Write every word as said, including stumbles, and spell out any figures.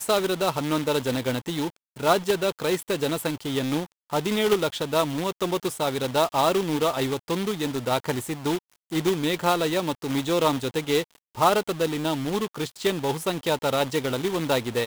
ಸಾವಿರದ ಹನ್ನೊಂದರ ಜನಗಣತಿಯು ರಾಜ್ಯದ ಕ್ರೈಸ್ತ ಜನಸಂಖ್ಯೆಯನ್ನು ಹದಿನೇಳು ಲಕ್ಷದ ಮೂವತ್ತೊಂಬತ್ತು ಸಾವಿರದ ಆರುನೂರ ಐವತ್ತೊಂದು ಎಂದು ದಾಖಲಿಸಿದ್ದು, ಇದು ಮೇಘಾಲಯ ಮತ್ತು ಮಿಜೋರಾಂ ಜೊತೆಗೆ ಭಾರತದಲ್ಲಿನ ಮೂರು ಕ್ರಿಶ್ಚಿಯನ್ ಬಹುಸಂಖ್ಯಾತ ರಾಜ್ಯಗಳಲ್ಲಿ ಒಂದಾಗಿದೆ.